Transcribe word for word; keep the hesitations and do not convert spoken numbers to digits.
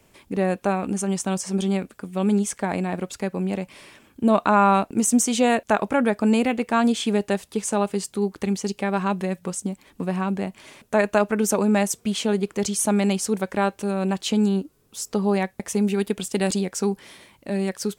kde ta nezaměstnanost je samozřejmě jako velmi nízká i na evropské poměry. No a myslím si, že ta opravdu jako nejradikálnější větev těch salafistů, kterým se říká Vahábie v Bosně, nebo Vahábie, ta, ta opravdu zaujme spíše lidi, kteří sami nejsou dvakrát nadšení z toho, jak, jak se jim v životě prostě daří, jak jsou, jak jsou